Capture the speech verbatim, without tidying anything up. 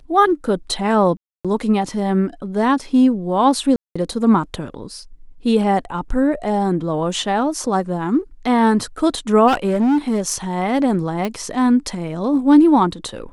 One could tell, looking at him, that he was related to the mud turtles. He had upper and lower shells like them, and could draw in his head and legs and tail when he wanted to.